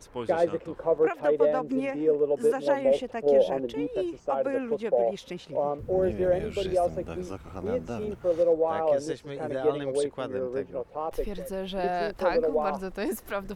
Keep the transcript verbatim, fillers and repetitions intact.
guys that can cover tight ends and be a little bit more multiple on the defensive side of the football? Um, or is there anybody else like we, we had seen for a little while, and this is kind of getting away from your original topic. Twierdzę, że tak, bardzo to jest prawdopodobne.